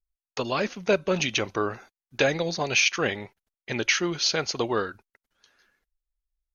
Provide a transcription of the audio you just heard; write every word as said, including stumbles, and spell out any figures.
The life of that bungee jumper dangles on a string in the true sense of the word.